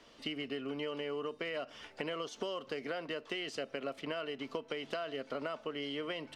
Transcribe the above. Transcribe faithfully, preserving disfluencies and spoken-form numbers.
dell'Unione Europea e nello sport grande attesa per la finale di Coppa Italia tra Napoli e Juventus.